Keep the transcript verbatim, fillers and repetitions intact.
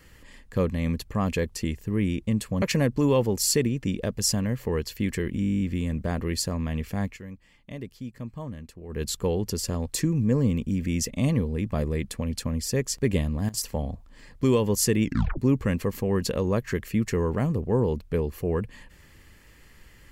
Codenamed Project T three, in production at Blue Oval City, the epicenter for its future E V and battery cell manufacturing, and a key component toward its goal to sell two million E Vs annually by late twenty twenty-six, began last fall. Blue Oval City, blueprint for Ford's electric future around the world, Bill Ford,